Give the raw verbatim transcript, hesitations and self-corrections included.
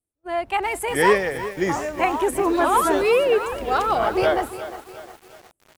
Uh, can I say yeah, so? Yeah, yeah, please. Thank you so much. Oh, sweet. Wow.